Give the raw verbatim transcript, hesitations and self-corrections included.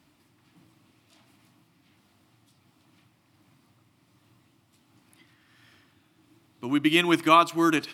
But we begin with God's word at